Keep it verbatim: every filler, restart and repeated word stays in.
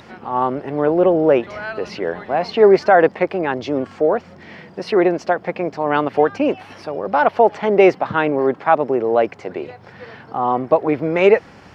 um, and we're a little late this year. Last year we started picking on June fourth. This year we didn't start picking until around the fourteenth, so we're about a full ten days behind where we'd probably like to be. Um, but we've made it